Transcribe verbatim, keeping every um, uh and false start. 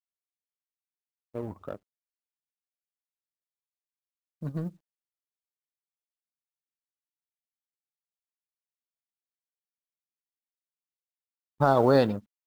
Voy a buscar. Ujú. Ah, bueno.